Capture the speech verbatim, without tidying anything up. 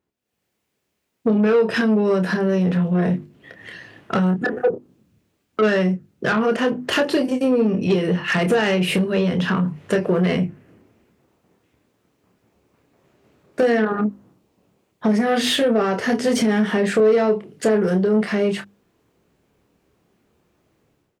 我没有看过他的演唱会，呃，但他对，然后他他最近也还在巡回演唱，在国内。对啊，好像是吧？他之前还说要在伦敦开一场。